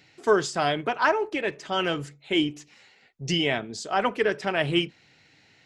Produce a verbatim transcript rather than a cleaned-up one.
first time, but I don't get a ton of hate D Ms. I don't get a ton of hate